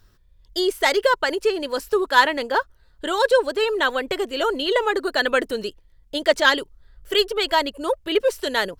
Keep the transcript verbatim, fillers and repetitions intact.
ఈ సరిగా పనిచేయని వస్తువు కారణంగా రోజూ ఉదయం నా వంటగదిలో నీళ్ళ మడుగు కనబడుతుంది. ఇంక చాలు! ఫ్రిజ్ మెకానిక్ను పిలిపిస్తున్నాను.